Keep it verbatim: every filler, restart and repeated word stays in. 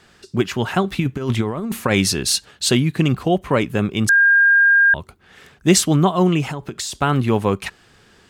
which will help you build your own phrases so you can incorporate them into dialogue. This will not only help expand your vocabulary,